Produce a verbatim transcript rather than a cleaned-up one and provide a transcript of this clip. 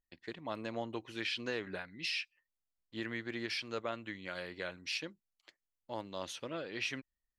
Örnek vereyim, annem on dokuz yaşında evlenmiş. yirmi bir yaşında ben dünyaya gelmişim. Ondan sonra eşim